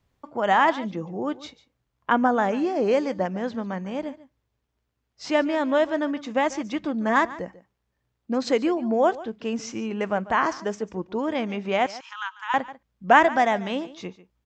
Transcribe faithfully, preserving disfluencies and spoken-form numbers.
A coragem de Ruth, amá-la-ia ele da mesma maneira? Se a minha noiva não me tivesse dito nada, não seria o morto quem se levantasse da sepultura e me viesse relatar barbaramente